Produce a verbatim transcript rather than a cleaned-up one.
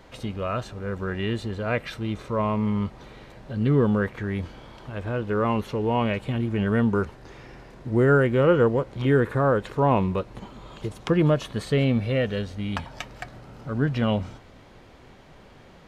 Plexiglass, whatever it is, is actually from a newer Mercury. I've had it around so long I can't even remember where I got it or what year car it's from, but it's pretty much the same head as the original.